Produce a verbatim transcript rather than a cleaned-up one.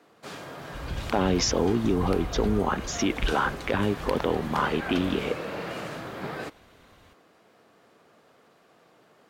大嫂要去中環薛蘭街嗰度買啲嘢